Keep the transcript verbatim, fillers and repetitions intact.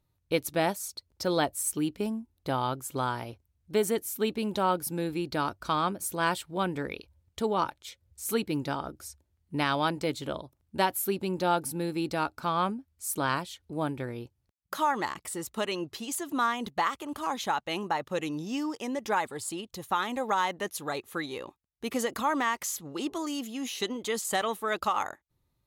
It's best to let sleeping dogs lie. Visit sleepingdogsmovie.com slash Wondery to watch Sleeping Dogs, now on digital. That's sleepingdogsmovie.com slash Wondery. CarMax is putting peace of mind back in car shopping by putting you in the driver's seat to find a ride that's right for you. Because at CarMax, we believe you shouldn't just settle for a car.